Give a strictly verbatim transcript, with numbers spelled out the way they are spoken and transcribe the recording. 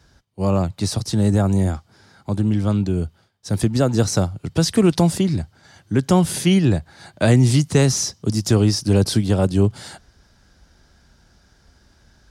Voilà, qui est sorti l'année dernière, en deux mille vingt-deux. Ça me fait bizarre de dire ça. Parce que le temps file. Le temps file à une vitesse, auditeuriste de la Tsugi Radio.